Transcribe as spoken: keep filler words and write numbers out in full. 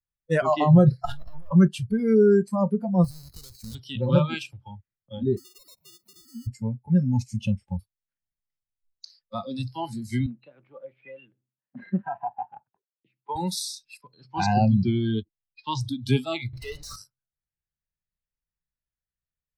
Et okay. en, en, mode, en mode, tu peux, tu vois, un peu comme un... Ok, ouais, ouais, ouais, je comprends. Ouais. Les... Tu vois, combien de manches tu tiens, tu penses? Bah, honnêtement, vu, vu mon cardio actuel, je pense, je, je pense um... qu'au bout de, je pense de deux vagues, peut-être,